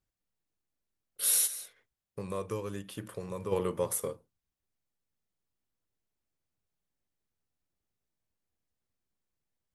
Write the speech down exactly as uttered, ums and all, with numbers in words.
On adore l'équipe, on adore le Barça.